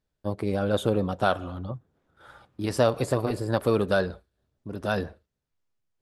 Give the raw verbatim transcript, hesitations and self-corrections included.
¿no? Que habla sobre matarlo, ¿no? Y esa, esa, fue- esa escena fue brutal, brutal.